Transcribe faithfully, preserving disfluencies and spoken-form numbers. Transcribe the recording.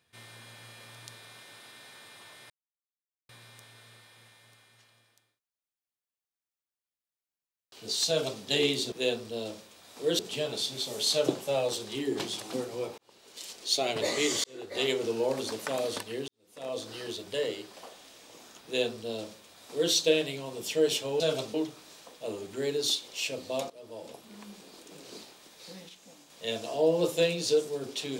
The seven days, and then uh, where's Genesis, or seven thousand years? Learn what Simon Peter said, a day with the Lord is a thousand years, a thousand years a day. Then uh, we're standing on the threshold of the greatest Shabbat of all. And all the things that were to